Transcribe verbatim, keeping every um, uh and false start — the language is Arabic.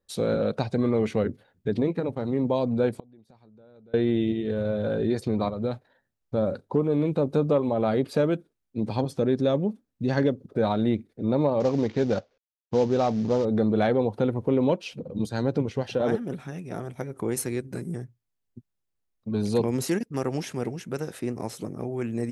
س- تحت منه بشويه. الاثنين كانوا فاهمين بعض، ده يفضي مساحه لده، ده ي- آه، يسند على ده. فكون ان انت بتفضل مع لعيب ثابت، انت حافظ طريقه لعبه، دي حاجه بتعليك. انما رغم كده هو بيلعب جنب لعيبه مختلفه كل ماتش، مساهماته مش وحشه ابدا. وعامل حاجة عامل حاجة كويسة جدا يعني. هو بالظبط. مسيرة مرموش مرموش بدأ فين أصلا؟ أول نادي